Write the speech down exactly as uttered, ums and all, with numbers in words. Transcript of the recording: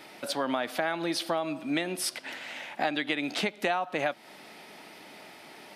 That's where my family's from, Minsk, and they're getting kicked out. They have